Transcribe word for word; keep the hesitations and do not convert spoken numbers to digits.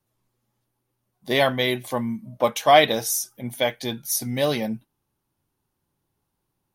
They are made from botrytis-infected Simmelian.